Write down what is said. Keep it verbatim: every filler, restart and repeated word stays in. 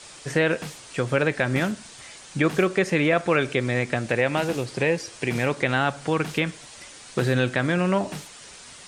ser chofer de camión. Yo creo que sería por el que me decantaría más de los tres. Primero que nada porque pues en el camión uno